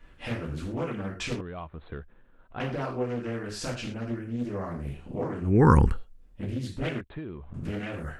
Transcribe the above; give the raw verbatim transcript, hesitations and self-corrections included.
Heavens, what an artillery officer. I doubt whether there is such another in either army or in the world. And he's better, too, than ever.